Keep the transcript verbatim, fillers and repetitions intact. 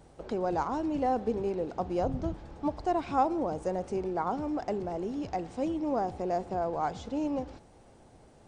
والعاملة بالنيل الأبيض مقترح موازنة العام المالي ألفين وثلاثة وعشرين